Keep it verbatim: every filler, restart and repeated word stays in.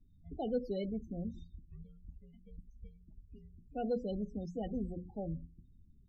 Father to editing. Father to editing. See, this is a comb.